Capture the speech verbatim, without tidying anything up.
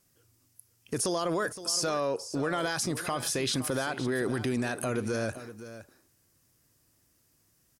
It's a lot of work. Lot of so, work. so we're not asking for compensation for that. We're, we're doing that out of the, out of the